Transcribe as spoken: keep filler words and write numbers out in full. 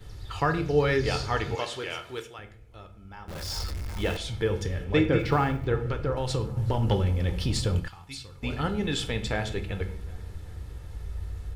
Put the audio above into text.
Hardy Boys. Yeah, Hardy Boys. But with, yeah. with like uh, malice. Yes, built in. Like they, they're they, trying, they're but they're also bumbling in a Keystone Cops the, sort of way. The Onion is fantastic, and the